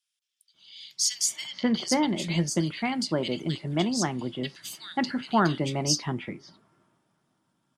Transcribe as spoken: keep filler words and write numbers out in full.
Since then it has been translated into many languages and performed in many countries.